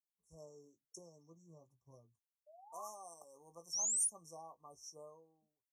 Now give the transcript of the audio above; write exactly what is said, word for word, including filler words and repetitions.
Okay, Dan, what do you have to plug? Alright, well, by the time this comes out, my show